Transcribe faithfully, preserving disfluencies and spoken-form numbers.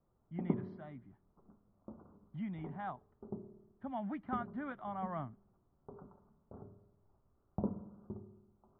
You need a Savior. You need help. Come on, we can't do it on our own.